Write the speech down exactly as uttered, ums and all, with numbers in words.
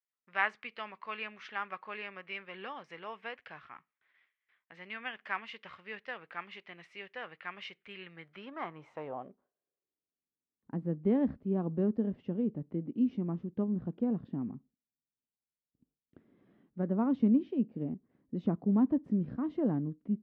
ואז פתאום הכל יהיה מושלם והכל יהיה מדהים, ולא, זה לא עובד ככה. אז אני אומרת, כמה שתחווי יותר וכמה שתנסי יותר וכמה שתלמדי מהניסיון, אז הדרך תהיה הרבה יותר אפשרית, את תדעי שמשהו טוב מחכה לך שמה. והדבר השני שיקרה, זה שעקומת הצמיחה שלנו